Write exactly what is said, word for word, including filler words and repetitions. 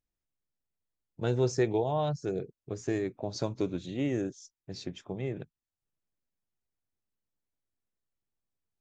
Mas você gosta? Você consome todos os dias esse tipo de comida?